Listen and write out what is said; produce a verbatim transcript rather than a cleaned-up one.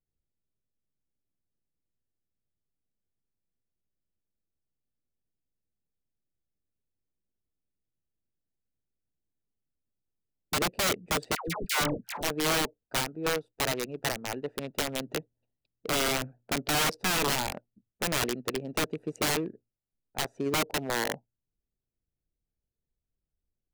Mira que yo siento que han, han habido cambios para bien y para mal, definitivamente. Eh, con todo esto de la, bueno, la inteligencia artificial ha sido como